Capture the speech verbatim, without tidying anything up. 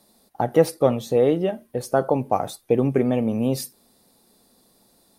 Aquest consell està compost per un primer ministre